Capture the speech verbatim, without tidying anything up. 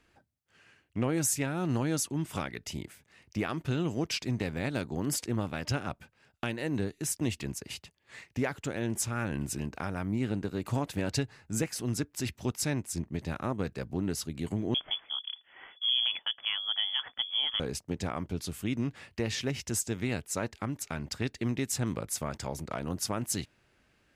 Neues Jahr, neues Umfragetief. Die Ampel rutscht in der Wählergunst immer weiter ab. Ein Ende ist nicht in Sicht. Die aktuellen Zahlen sind alarmierende Rekordwerte. sechsundsiebzig Prozent sind mit der Arbeit der Bundesregierung unzufrieden. Ist mit der Ampel zufrieden, der schlechteste Wert seit Amtsantritt im Dezember zweitausendeinundzwanzig.